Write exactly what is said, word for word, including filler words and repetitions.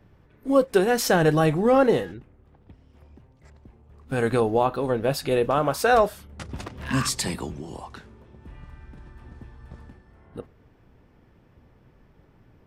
What the? That sounded like running. Better go walk over and investigate it by myself. Let's take a walk.